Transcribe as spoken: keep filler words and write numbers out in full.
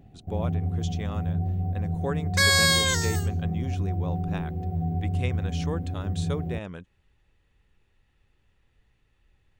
was bought in Christiana and, according to the vendor's statement, unusually well packed, became in a short time so damaged